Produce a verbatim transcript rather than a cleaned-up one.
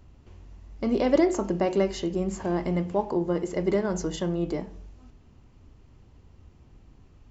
And the evidence of the backlash against her and a walkover is evident on social media.